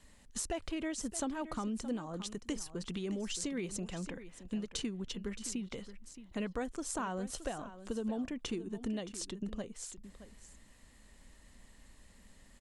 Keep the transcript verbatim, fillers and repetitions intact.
The spectators had somehow come to the knowledge that this was to be a more serious encounter than the two which had preceded it, and a breathless silence fell for the moment or two that the knights stood in place.